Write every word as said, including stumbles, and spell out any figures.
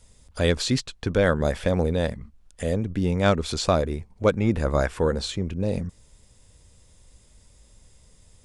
I have ceased to bear my family name, and, being out of society, what need have I for an assumed name?